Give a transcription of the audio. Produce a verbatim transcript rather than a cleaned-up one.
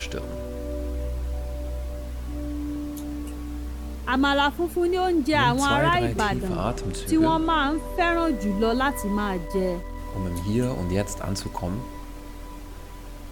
stirn. Àmàlà funfun ni oúnjẹ àwọn ará Ìbàdàn tí wọ́n máa ń fẹ́ràn jùlọ láti máa jẹ. Um hier und jetzt anzukommen.